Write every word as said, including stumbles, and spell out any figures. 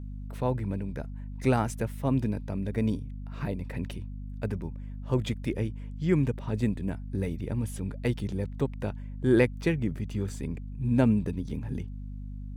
ꯐꯥꯎꯒꯤ ꯃꯅꯨꯡꯗ ꯀ꯭ꯂꯥꯁꯇ ꯐꯝꯗꯨꯅ ꯇꯝꯂꯒꯅꯤ ꯍꯥꯏꯅ ꯈꯟꯈꯤ, ꯑꯗꯨꯕꯨ ꯍꯧꯖꯤꯛꯇꯤ ꯑꯩ ꯌꯨꯝꯗ ꯐꯥꯖꯤꯟꯗꯨꯅ ꯂꯩꯔꯤ ꯑꯃꯁꯨꯡ ꯑꯩꯒꯤ ꯂꯦꯞꯇꯣꯞꯇ ꯂꯦꯛꯆꯔꯒꯤ ꯚꯤꯗꯤꯑꯣꯁꯤꯡ ꯅꯝꯗꯅ ꯌꯦꯡꯍꯜꯂꯤ꯫